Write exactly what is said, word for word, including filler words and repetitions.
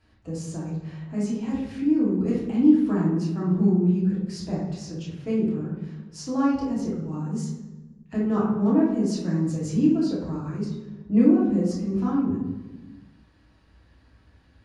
this sight, as he had few, if any, friends from whom he could expect such a favour, slight as it was, and not one of his friends, as he was apprised, knew of his confinement.